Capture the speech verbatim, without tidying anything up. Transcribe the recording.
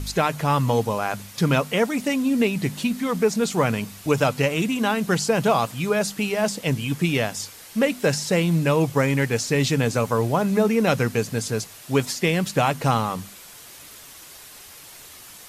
dot com mobile app to mail everything you need to keep your business running with up to eighty-nine percent off U S P S and U P S. Make the same no-brainer decision as over one million other businesses with Stamps dot com.